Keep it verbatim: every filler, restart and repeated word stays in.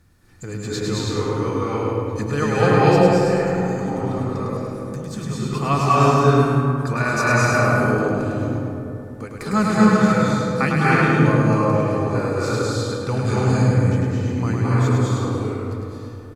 And they just go, go, go, go. And they're always, these are the positive glass half full. But contrast, I know you are loved as don't have energy. You might also